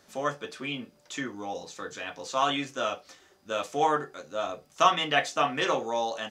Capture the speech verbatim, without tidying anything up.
fourth between two rolls, for example. So I'll use the the forward, the thumb index, thumb middle roll, and